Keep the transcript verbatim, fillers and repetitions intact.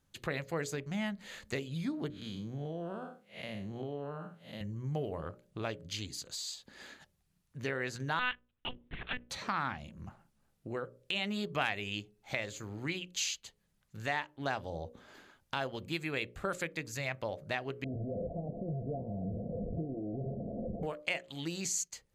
praying for. It's like, man, that you would be more and more and more like Jesus. There is not a time where anybody has reached that level. I will give you a perfect example. That would be for at least